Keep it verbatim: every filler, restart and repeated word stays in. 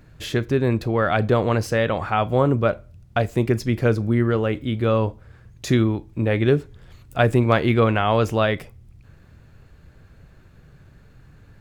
shifted into where I don't want to say I don't have one, but I think it's because we relate ego to negative. I think my ego now is like,